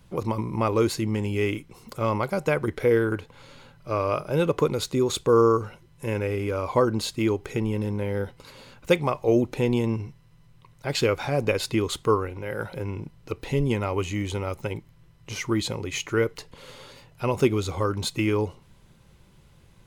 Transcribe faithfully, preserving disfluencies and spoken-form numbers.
with my, my Losi Mini eight. Um, I got that repaired. Uh, I ended up putting a steel spur and a uh, hardened steel pinion in there. I think my old pinion, actually I've had that steel spur in there, and the pinion I was using, I think, just recently stripped. I don't think it was a hardened steel.